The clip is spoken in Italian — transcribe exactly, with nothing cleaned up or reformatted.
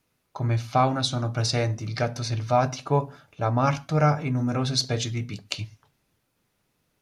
Come fauna sono presenti il gatto selvatico, la martora e numerose specie di picchi.